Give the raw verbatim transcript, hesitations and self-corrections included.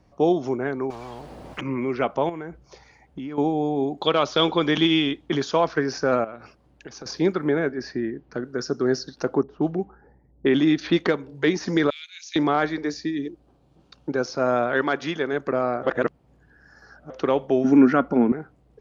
polvo, né, no, no Japão, né? E o coração, quando ele, ele sofre essa, essa síndrome, né, desse, dessa doença de Takotsubo, ele fica bem similar a essa imagem desse, dessa armadilha, né, para capturar o polvo no Japão, né?